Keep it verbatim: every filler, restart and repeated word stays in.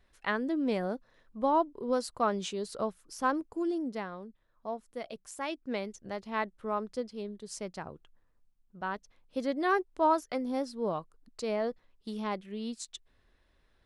and the mill, Bob was conscious of some cooling down of the excitement that had prompted him to set out. But he did not pause in his walk till he had reached